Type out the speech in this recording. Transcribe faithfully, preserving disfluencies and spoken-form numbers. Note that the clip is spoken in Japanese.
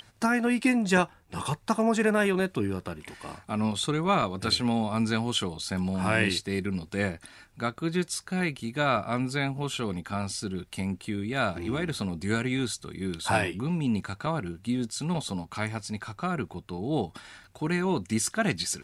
対の意見じゃなかったかもしれないよねというあたりとか、あのそれは私も安全保障を専門にしているので、はい、学術会議が安全保障に関する研究や、うん、いわゆるそのデュアルユースというその軍民に関わる技術のその開発に関わることをこれをディスカレッジする、